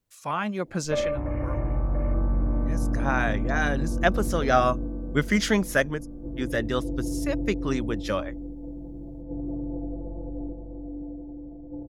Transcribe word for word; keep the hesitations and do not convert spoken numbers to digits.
Find your position in the world. This guy, yeah, this episode, y'all, we're featuring segments that deal specifically with joy.